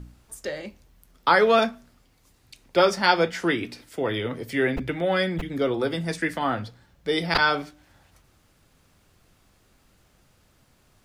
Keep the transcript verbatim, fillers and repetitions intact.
Stay. Iowa does have a treat for you. If you're in Des Moines, you can go to Living History Farms. They have